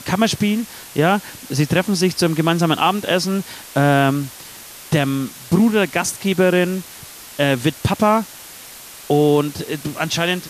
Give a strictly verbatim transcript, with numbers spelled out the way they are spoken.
Kammerspiel, ja, sie treffen sich zum gemeinsamen Abendessen, ähm, der Bruder der Gastgeberin äh, wird Papa und äh, anscheinend